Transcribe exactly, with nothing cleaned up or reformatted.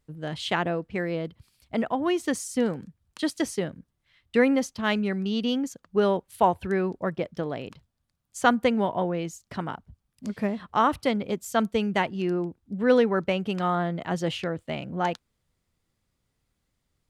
the shadow period. And always assume, just assume, during this time, your meetings will fall through or get delayed. Something will always come up. Okay. Often it's something that you really were banking on as a sure thing, like